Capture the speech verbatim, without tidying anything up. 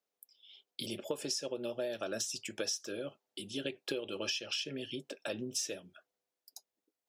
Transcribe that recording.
Il est professeur honoraire à l'Institut Pasteur et directeur de recherche émérite à l'Inserm.